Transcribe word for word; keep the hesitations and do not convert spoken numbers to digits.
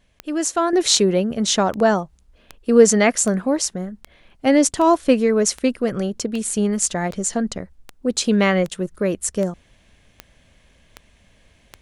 He was fond of shooting and shot well. He was an excellent horseman, and his tall figure was frequently to be seen astride his hunter, which he managed with great skill.